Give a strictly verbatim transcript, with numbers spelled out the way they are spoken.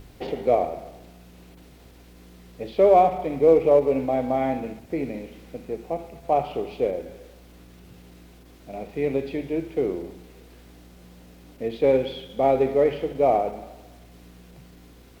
of God. It so often goes over in my mind and feelings that the, what the apostle said, and I feel that you do too. It says, by the grace of God,